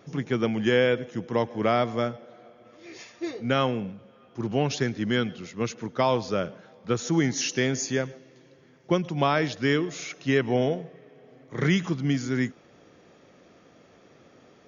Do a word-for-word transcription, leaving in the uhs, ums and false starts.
súplica da mulher que o procurava, não por bons sentimentos, mas por causa da sua insistência, quanto mais Deus, que é bom, rico de misericórdia,